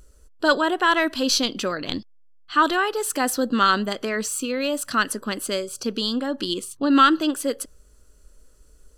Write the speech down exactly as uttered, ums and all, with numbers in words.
But what about our patient Jordan? How do I discuss with mom that there are serious consequences to being obese when mom thinks it's